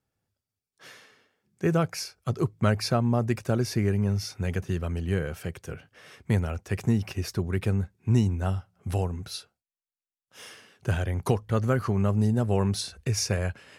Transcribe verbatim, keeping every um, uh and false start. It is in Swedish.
Det är dags att uppmärksamma digitaliseringens negativa miljöeffekter, menar teknikhistorikern Nina Worms. Det här är en kortad version av Nina Worms essä